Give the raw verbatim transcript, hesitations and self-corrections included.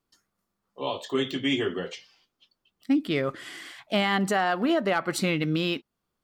Well, it's great to be here, Gretchen. Thank you. And uh, we had the opportunity to meet